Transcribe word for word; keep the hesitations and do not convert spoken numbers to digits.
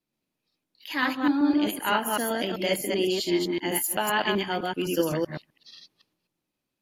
Calhoun is also a destination as spa and health resort.